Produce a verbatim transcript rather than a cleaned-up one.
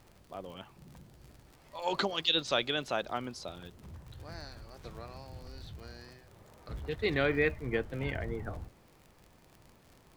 By the way. Oh, come on, get inside, get inside. I'm inside. Wow, I have to run all this way. Okay. If they know you guys can get to me, I need help.